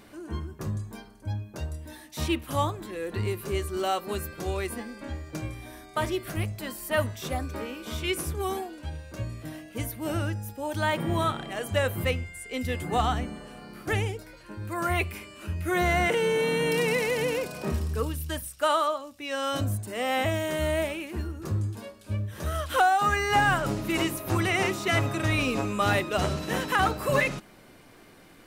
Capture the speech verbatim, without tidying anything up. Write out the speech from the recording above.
She pondered if his love was poison, but he pricked her so gently she swooned. His words poured like wine as their fates intertwined. Prick, prick, prick goes the scorpion's tail. Oh, love, it is foolish and green, my love. How quick